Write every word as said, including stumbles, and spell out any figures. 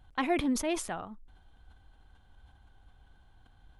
I heard him say so.